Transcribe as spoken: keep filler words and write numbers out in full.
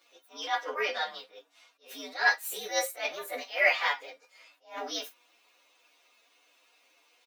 You don't have to worry about anything. If you do not see this, that means an error happened. And we've